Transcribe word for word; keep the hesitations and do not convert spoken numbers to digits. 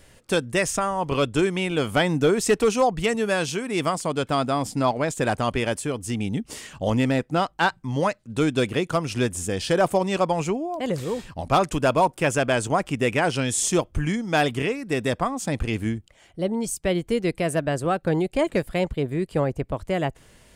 décembre deux mille vingt-deux. C'est toujours bien nuageux. Les vents sont de tendance nord-ouest et la température diminue. On est maintenant à moins deux degrés, comme je le disais. Sheila Fournier, bonjour. Hello. On parle tout d'abord de Casabazois qui dégage un surplus malgré des dépenses imprévues. La municipalité de Casabazois a connu quelques frais imprévus qui ont été portés à la